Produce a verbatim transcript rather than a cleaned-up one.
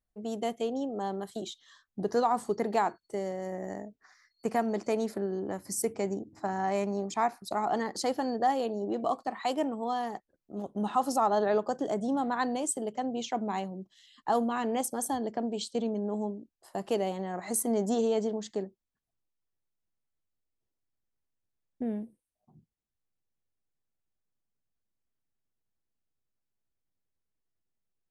بيه ده تاني ما ما فيش، بتضعف وترجع ت- تكمل تاني في ال- في السكة دي. فيعني مش عارفة بصراحة، أنا شايفة إن ده يعني بيبقى أكتر حاجة إن هو م- محافظ على العلاقات القديمة مع الناس اللي كان بيشرب معاهم، أو مع الناس مثلا اللي كان بيشتري منهم. فكده يعني أنا بحس إن دي هي دي المشكلة. مم.